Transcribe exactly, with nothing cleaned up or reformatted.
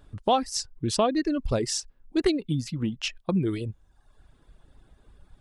Weiss resided in a place within easy reach of Muin.